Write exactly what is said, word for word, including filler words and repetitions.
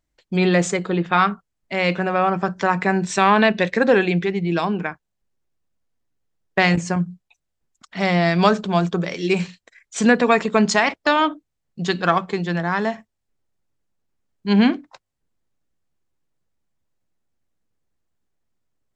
mille secoli fa, eh, quando avevano fatto la canzone per, credo, le Olimpiadi di Londra, penso. Eh, molto molto belli. Sei andato a qualche concerto? Ge- rock in generale? Mhm.